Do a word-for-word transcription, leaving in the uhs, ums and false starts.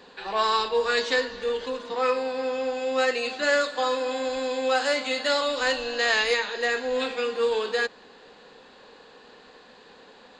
الأعراب أشد كفرا ونفاقا وأجدر أن لا يعلموا حدودا